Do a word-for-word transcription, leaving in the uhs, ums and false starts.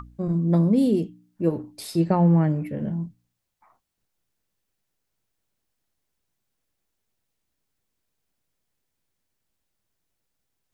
嗯，能力有提高吗？你觉得？